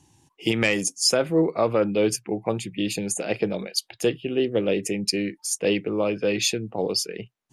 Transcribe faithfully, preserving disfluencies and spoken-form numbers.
He made several other notable contributions to economics, particularly relating to stabilization policy.